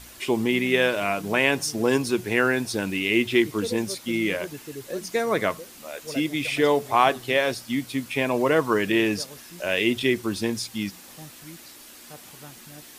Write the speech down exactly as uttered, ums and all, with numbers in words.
social media, uh, Lance Lynn's appearance on the A J Brzezinski. Uh, it's kind of like a, a T V show, podcast, YouTube channel, whatever it is. Uh, A J Brzezinski's